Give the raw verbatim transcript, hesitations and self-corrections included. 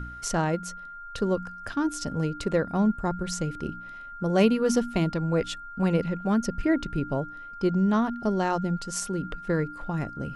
Besides, to look constantly to their own proper safety, Milady was a phantom which, when it had once appeared to people, did not allow them to sleep very quietly.